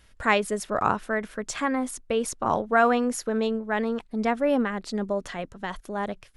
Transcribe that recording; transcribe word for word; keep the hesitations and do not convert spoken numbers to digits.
Prizes were offered for tennis, baseball, rowing, swimming, running, and every imaginable type of athletic